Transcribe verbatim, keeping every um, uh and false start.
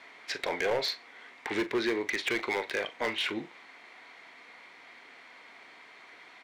cette ambiance. Vous pouvez poser vos questions et commentaires en dessous.